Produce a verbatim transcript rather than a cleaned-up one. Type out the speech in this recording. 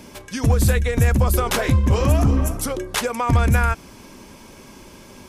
You was shaking it for some paper. Took your mama nine.